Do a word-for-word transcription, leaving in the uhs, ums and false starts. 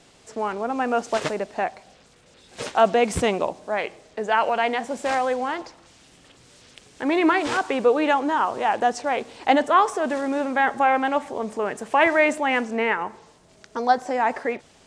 One. What am I most likely to pick? A big single, right. Is that what I necessarily want? I mean, it might not be, but we don't know. Yeah, that's right. And it's also to remove environmental influence. If I raise lambs now, and let's say I create